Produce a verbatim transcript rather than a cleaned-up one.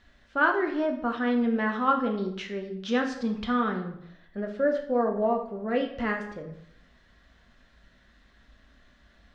Father hid behind a mahogany tree just in time, and the first boar walked right past him.